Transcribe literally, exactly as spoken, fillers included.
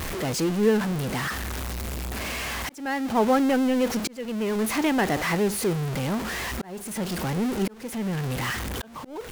까지 유효합니다. 하지만 법원 명령의 구체적인 내용은 사례마다 다를 수 있는데요. 마이스 서기관은 이렇게 설명합니다.